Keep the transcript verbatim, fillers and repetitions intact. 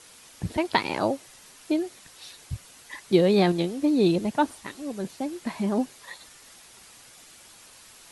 sáng tạo, dựa vào những cái gì đã có sẵn rồi mình sáng tạo.